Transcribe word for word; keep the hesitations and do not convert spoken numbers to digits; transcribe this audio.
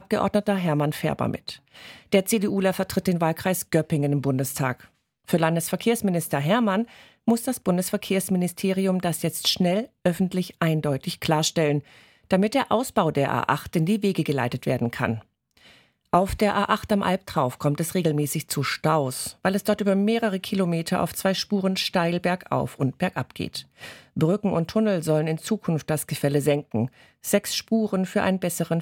Abgeordneter Hermann Ferber mit. Der CDUler vertritt den Wahlkreis Göppingen im Bundestag. Für Landesverkehrsminister Hermann muss das Bundesverkehrsministerium das jetzt schnell öffentlich eindeutig klarstellen, damit der Ausbau der A acht in die Wege geleitet werden kann. Auf der A acht am Albtrauf kommt es regelmäßig zu Staus, weil es dort über mehrere Kilometer auf zwei Spuren steil bergauf und bergab geht. Brücken und Tunnel sollen in Zukunft das Gefälle senken. Sechs Spuren für einen besseren